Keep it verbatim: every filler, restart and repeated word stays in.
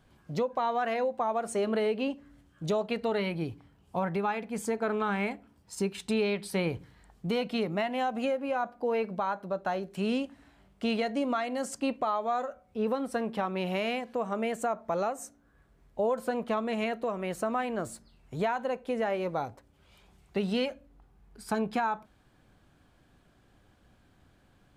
जो पावर है वो पावर सेम रहेगी, जो कि तो रहेगी। और डिवाइड किससे करना है, अड़सठ से। देखिए मैंने अभी अभी आपको एक बात बताई थी कि यदि माइनस की पावर इवन संख्या में है तो हमेशा प्लस, ओड संख्या में है तो हमेशा माइनस। याद रखी जाए ये बात। तो ये संख्या आप